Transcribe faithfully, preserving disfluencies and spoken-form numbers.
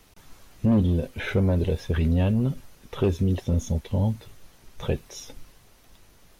mille chemin de la Sérignane, treize mille cinq cent trente Traits